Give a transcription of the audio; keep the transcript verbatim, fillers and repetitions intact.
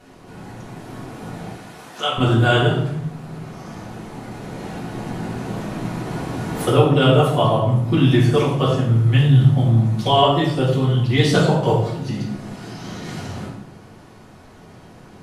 تأمل الآية: فلولا نفر من كل فرقة منهم طائفة ليتفقهوا في الدين.